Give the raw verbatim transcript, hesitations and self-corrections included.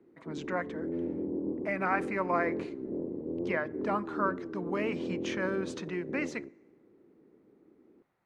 as a director. And I feel like, yeah, Dunkirk, the way he chose to do basic